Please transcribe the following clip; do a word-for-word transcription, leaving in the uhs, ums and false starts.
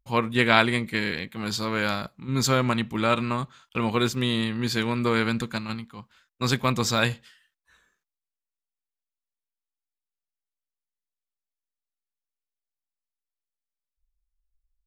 mejor llega alguien que, que me sabe a, me sabe manipular, ¿no? A lo mejor es mi, mi segundo evento canónico. No sé cuántos hay.